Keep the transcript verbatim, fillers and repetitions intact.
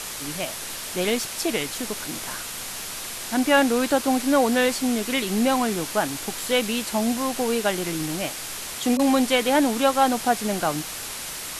위해 내일 십칠일 출국합니다. 한편 로이터 통신은 오늘 십육일 익명을 요구한 복수의 미 정부 고위 관리를 인용해 중국 문제에 대한 우려가 높아지는 가운데